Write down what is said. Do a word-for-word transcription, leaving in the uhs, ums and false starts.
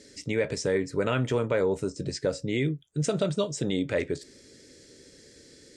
New episodes when I'm joined by authors to discuss new and sometimes not so new papers.